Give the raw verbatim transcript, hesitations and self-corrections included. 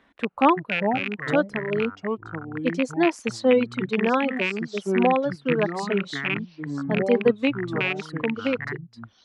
To To conquer them conquer totally, them totally, it is necessary to it is deny them the necessary to smallest deny them relaxation the until the smallest victory is relaxation completed.